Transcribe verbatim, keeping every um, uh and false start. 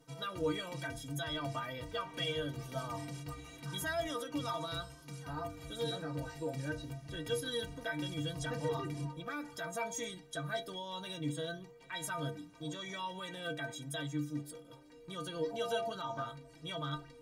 那我又有感情债要背要背了，你知道？你三二零有这困扰吗？啊，就是刚讲什么？我没在听。对，就是不敢跟女生讲话，你怕讲上去讲太多，那个女生爱上了你，你就又要为那个感情债去负责。你有这个你有这个困扰吗？你有吗？